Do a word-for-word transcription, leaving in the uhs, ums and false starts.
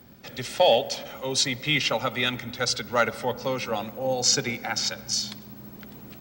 Default, O C P shall have the uncontested right of foreclosure on all city assets.